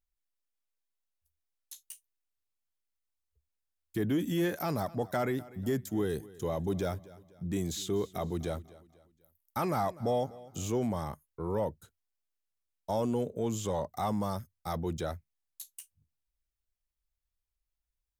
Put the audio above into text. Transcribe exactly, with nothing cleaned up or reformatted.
Kedu ihe a na-akpọkarị Gateway to Abuja dị nso Abuja? A na-akpọ Zuma Rock ọnụ ụzọ ámá Abuja.